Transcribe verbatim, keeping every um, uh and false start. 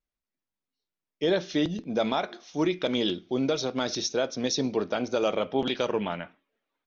Era fill de Marc Furi Camil, un dels magistrats més importants de la República romana.